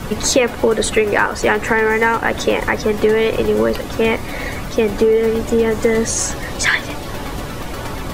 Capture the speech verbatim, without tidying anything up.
You can't pull the string out. See, I'm trying right now. I can't. I can't do it anyways. I can't. Can't do anything like this.